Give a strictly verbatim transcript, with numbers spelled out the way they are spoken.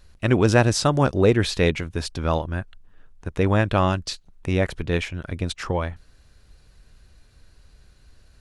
And it was at a somewhat later stage of this development that they went on to the expedition against Troy.